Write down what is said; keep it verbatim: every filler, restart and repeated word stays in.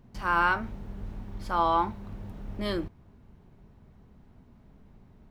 สาม สอง หนึ่ง